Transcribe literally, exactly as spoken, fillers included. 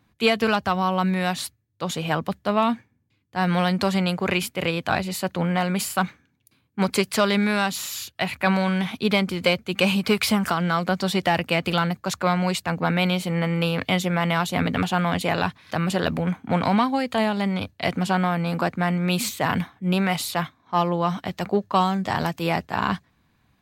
tietyllä tavalla myös tosi helpottavaa. Tai mulla oli tosi niin kuin ristiriitaisissa tunnelmissa. Mutta sitten se oli myös ehkä mun identiteettikehityksen kannalta tosi tärkeä tilanne, koska mä muistan, kun mä menin sinne, niin ensimmäinen asia, mitä mä sanoin siellä tämmöiselle mun, mun omahoitajalle, niin että mä sanoin, niin kuin, että mä en missään nimessä halua, että kukaan täällä tietää,